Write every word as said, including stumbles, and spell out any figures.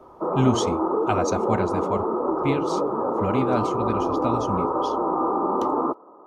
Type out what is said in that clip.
Lucy, a las afueras de Fort Pierce, Florida al sur de los Estados Unidos.